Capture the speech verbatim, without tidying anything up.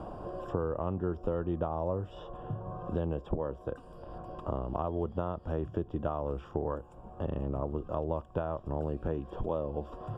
for under thirty dollars, then it's worth it. Um, I would not pay fifty dollars for it, and I was I lucked out and only paid twelve dollars.